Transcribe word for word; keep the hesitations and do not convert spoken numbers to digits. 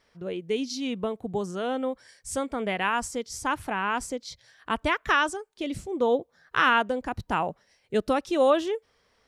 aí, desde Banco Bozano, Santander Asset, Safra Asset, até a casa que ele fundou, a Adam Capital. Eu estou aqui hoje